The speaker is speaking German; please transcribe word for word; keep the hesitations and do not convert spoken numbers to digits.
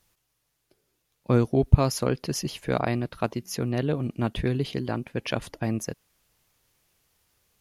Europa sollte sich für eine traditionelle und natürliche Landwirtschaft einsetzen.